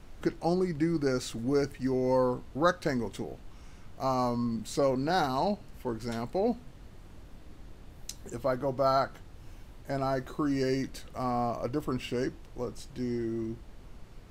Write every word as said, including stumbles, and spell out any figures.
You could only do this with your rectangle tool. Um, so now, for example, if I go back and I create uh, a different shape, let's do